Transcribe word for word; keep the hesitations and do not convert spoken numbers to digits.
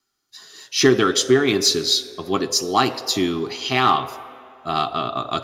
share their experiences of what it's like to have uh, a, a